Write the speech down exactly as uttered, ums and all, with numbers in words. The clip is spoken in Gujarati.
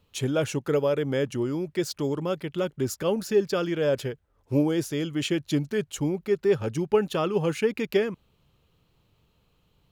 છેલ્લા શુક્રવારે મેં જોયું કે સ્ટોરમાં કેટલાક ડિસ્કાઉન્ટ સેલ ચાલી રહ્યા છે. હું એ સેલ વિશે ચિંતિત છું કે તે હજુ પણ ચાલુ હશે કે કેમ.